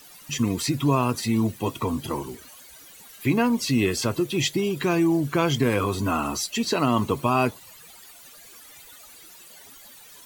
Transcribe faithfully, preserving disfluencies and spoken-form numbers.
situáciu pod kontrolu. Financie sa totiž týkajú každého z nás, či sa nám to páči.